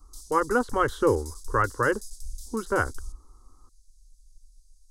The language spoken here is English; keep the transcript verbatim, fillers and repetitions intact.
"Why, bless my soul!" cried Fred. "Who's that?"